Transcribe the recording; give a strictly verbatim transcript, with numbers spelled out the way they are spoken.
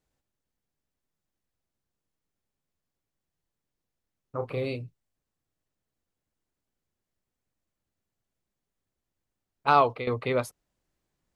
Ok, ah, ok, ok,